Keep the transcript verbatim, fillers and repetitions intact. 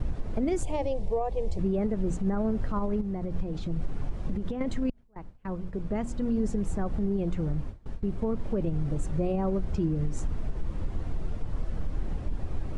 And this having brought him to the end of his melancholy meditation, he began to reflect how he could best amuse himself in the interim before quitting this vale of tears.